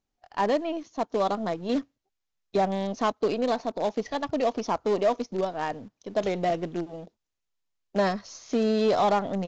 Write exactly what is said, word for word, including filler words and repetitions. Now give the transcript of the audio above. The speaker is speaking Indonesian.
ada nih satu orang lagi, yang satu inilah satu office, kan aku di office satu, dia office dua kan, kita beda gedung. Nah si orang ini